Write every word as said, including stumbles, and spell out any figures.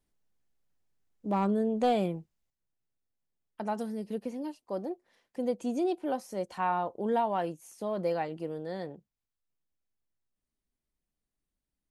많은데, 아, 나도 근데 그렇게 생각했거든? 근데 디즈니 플러스에 다 올라와 있어, 내가 알기로는.